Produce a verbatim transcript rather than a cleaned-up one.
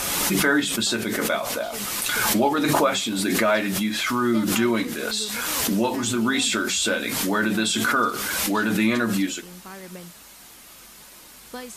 Be very specific about that. What were the questions that guided you through doing this? What was the research setting? Where did this occur? Where did the interviews occur?